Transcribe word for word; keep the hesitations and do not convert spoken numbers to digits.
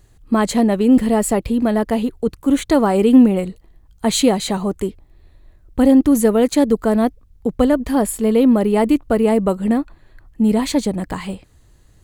माझ्या नवीन घरासाठी मला काही उत्कृष्ट वायरिंग मिळेल अशी आशा होती, परंतु जवळच्या दुकानात उपलब्ध असलेले मर्यादित पर्याय बघणं निराशाजनक आहे.